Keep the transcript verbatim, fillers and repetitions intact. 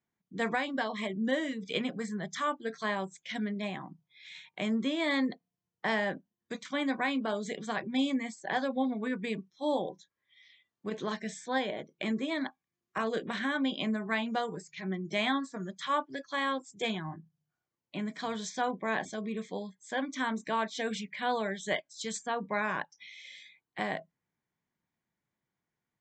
the rainbow had moved and it was in the top of the clouds coming down. And then uh, between the rainbows, it was like me and this other woman, we were being pulled with like a sled. And then I looked behind me and the rainbow was coming down from the top of the clouds down. And the colors are so bright, so beautiful. Sometimes God shows you colors that's just so bright. Uh,